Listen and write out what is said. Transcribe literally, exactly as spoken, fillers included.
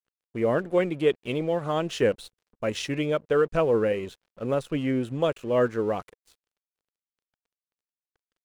We aren't going to get any more Han ships by shooting up their repeller rays unless we use much larger rockets.